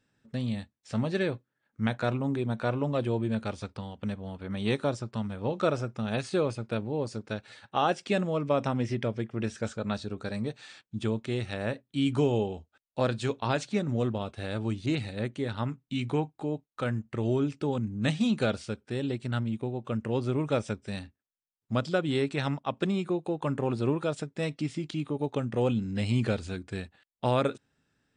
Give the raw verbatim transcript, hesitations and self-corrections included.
نہیں ہے، سمجھ رہے ہو؟ میں کر لوں گی، میں کر لوں گا جو بھی میں کر سکتا ہوں اپنے پاؤں پہ، میں یہ کر سکتا ہوں، میں وہ کر سکتا ہوں، ایسے ہو سکتا ہے، وہ ہو سکتا ہے۔ آج کی انمول بات ہم اسی ٹاپک پہ ڈسکس کرنا شروع کریں گے، جو کہ ہے ایگو۔ اور جو آج کی انمول بات ہے وہ یہ ہے کہ ہم ایگو کو کنٹرول تو نہیں کر سکتے، لیکن ہم ایگو کو کنٹرول ضرور کر سکتے ہیں۔ مطلب یہ کہ ہم اپنی ایگو کو کنٹرول ضرور کر سکتے ہیں، کسی کی ایگو کو کنٹرول نہیں کر سکتے۔ اور